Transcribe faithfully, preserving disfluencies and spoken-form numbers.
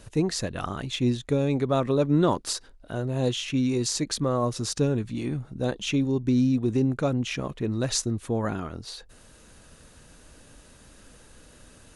"I think," said I, "she's going about eleven knots, and as she is six miles astern of you, that she will be within gunshot in less than four hours."